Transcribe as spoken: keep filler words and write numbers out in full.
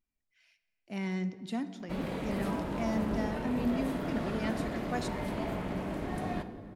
and gently, you know, and uh, I mean, you, you know, you answered the question.